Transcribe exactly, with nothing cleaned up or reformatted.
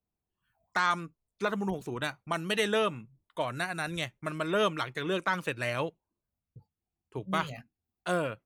ตามรัฐธรรมนูญหกสิบน่ะมันไม่ได้เริ่มก่อนหน้านั้นไงมันมันเริ่มหลังจากเลือกตั้งเสร็จแล้วถูกป่ะเออ